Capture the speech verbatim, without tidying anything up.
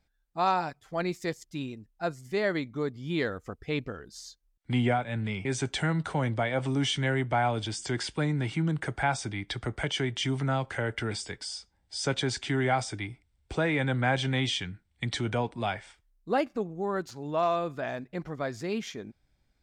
Ah, twenty fifteen, a very good year for papers. Nyatny is a term coined by evolutionary biologists to explain the human capacity to perpetuate juvenile characteristics, such as curiosity, play, and imagination, into adult life. Like the words love and improvisation,